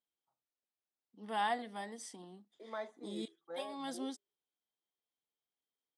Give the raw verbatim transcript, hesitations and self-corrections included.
Vale, vale sim. E mais que E isso, tem né? umas músicas.